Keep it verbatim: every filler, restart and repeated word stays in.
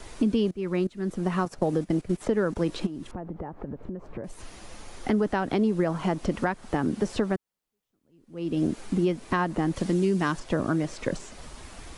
Indeed, the arrangements of the household had been considerably changed by the death of its mistress, and without any real head to direct them, the servants were patiently waiting the advent of a new master or mistress.